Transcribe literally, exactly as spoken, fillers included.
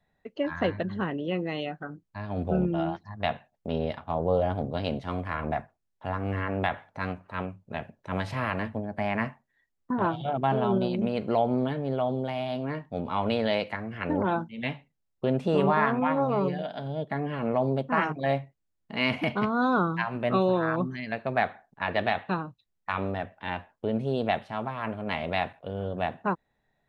จะแก้อ่ไขปัญหาานี้ยังไงอะคะถ้าของผอืมมเหรอถ้าแบบมี power แล้วผมก็เห็นช่องทางแบบพลังงานแบบทางทำแบบธรรมชาตินะคุณกระแตนะเออค่ะบ้านอืเรามมีมีลมนะมีลมแรงนะผมเอานี่เลยกังหันคลมดี่ะไหมพื้นที่อ๋ว่างว่างอเยอะๆเออกังหันลมไปตั้งเลค่ะย เออ อ๋อ ทำเป็นโอ้ฟาร์มเลยแล้วก็แบบอาจจะแบบค่ะทำแบบอ่าพื้นที่แบบชาวบ้านคนไหนแบบเออแบบค่ะ